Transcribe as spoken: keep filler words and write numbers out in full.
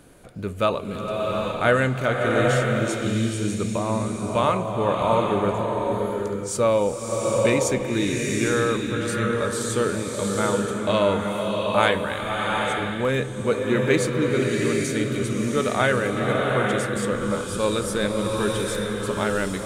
Development. I RAM calculations uses the bond, bond core algorithm. So basically, you're purchasing a certain amount of I RAM. So when, what you're basically going to be doing the same thing. So when you go to I RAM, you're going to purchase a certain amount. So let's say I'm going to purchase some I RAM.